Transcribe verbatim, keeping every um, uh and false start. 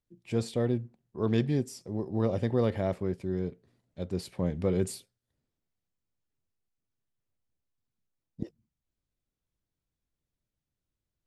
just started, or maybe it's we're, we're I think we're like halfway through it at this point, but it's